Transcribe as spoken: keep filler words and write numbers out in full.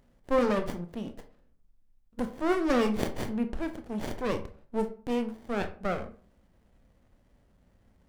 forelegs and feet. The forelegs should be perfectly straight with big front bones.